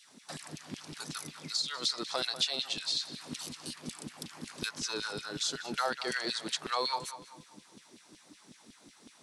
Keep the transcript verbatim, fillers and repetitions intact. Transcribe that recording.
that the, the surface of the planet changes. That uh, there are certain dark areas which grow